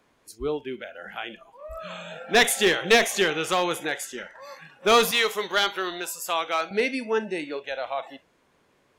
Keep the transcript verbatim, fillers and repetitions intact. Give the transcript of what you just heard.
We'll do better, I know. Next year, next year, there's always next year. Those of you from Brampton and Mississauga, maybe one day you'll get a hockey